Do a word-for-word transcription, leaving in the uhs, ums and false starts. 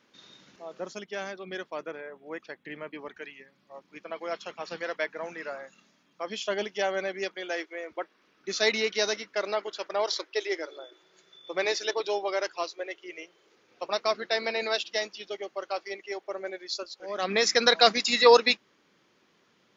दरअसल क्या है, जो मेरे फादर है वो एक फैक्ट्री में भी वर्कर ही है और इतना कोई अच्छा खासा मेरा बैकग्राउंड नहीं रहा है। काफ़ी स्ट्रगल किया मैंने भी अपनी लाइफ में, बट डिसाइड ये किया था कि करना कुछ अपना और सबके लिए करना है। तो मैंने इसलिए कोई जॉब वगैरह खास मैंने की नहीं, तो अपना काफ़ी टाइम मैंने इन्वेस्ट किया इन चीज़ों के ऊपर, काफ़ी इनके ऊपर मैंने रिसर्च, और हमने इसके अंदर काफ़ी चीज़ें और भी